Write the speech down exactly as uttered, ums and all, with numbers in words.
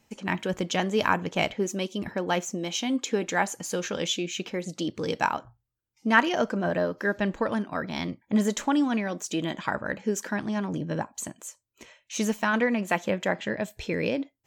to connect with a Gen Z advocate who's making it her life's mission to address a social issue she cares deeply about. Nadia Okamoto grew up in Portland, Oregon, and is a twenty-one-year-old student at Harvard who's currently on a leave of absence. She's a founder and executive director of Period,